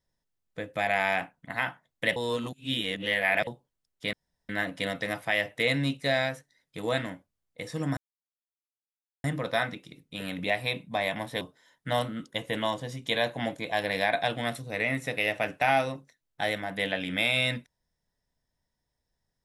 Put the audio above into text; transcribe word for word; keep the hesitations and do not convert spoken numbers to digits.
Pues para, ajá, preparar y algo que, na- que no tenga fallas técnicas. Y bueno, eso es lo más importante, que en el viaje vayamos seguros. No, este, no sé si quieras como que agregar alguna sugerencia que haya faltado, además del alimento.